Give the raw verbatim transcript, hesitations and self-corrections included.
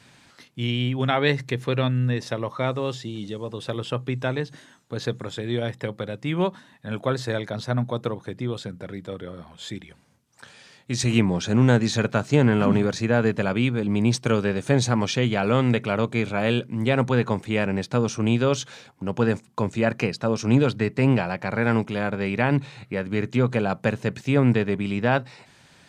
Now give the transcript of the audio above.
Y una vez que fueron desalojados y llevados a los hospitales, pues se procedió a este operativo en el cual se alcanzaron cuatro objetivos en territorio sirio. Y seguimos. En una disertación en la Universidad de Tel Aviv, el ministro de Defensa Moshe Yaalon declaró que Israel ya no puede confiar en Estados Unidos, no puede confiar que Estados Unidos detenga la carrera nuclear de Irán y advirtió que la percepción de debilidad